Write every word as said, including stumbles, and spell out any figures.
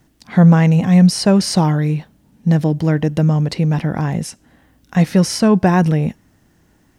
"Hermione, I am so sorry," Neville blurted the moment he met her eyes. "I feel so badly.